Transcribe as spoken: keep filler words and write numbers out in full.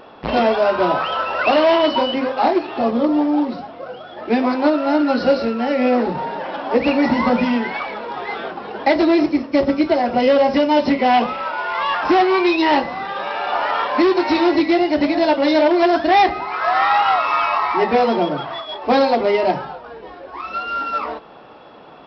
Nada, nada. Ahora vamos contigo. Ay, cabrón. Me mandaron a Arnold Schwarzenegger. Este güey sí está así. Este güey que, que se quita la playera, ¿sí o no, chicas? ¿Sí o no, niñas? Grito chingón si quieren que se quite la playera. Uno, dos, tres. Le pedo, cabrón. Fuera la playera.